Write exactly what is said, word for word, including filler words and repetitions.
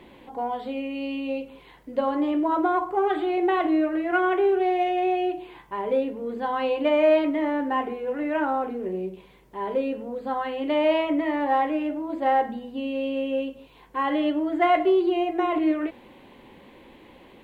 Congé, donnez-moi mon congé, ma lurlure enlurée. Allez-vous-en, Hélène, ma lurlure enlurée. Allez-vous-en, Hélène, allez vous habiller. Allez vous habiller, ma lurlure.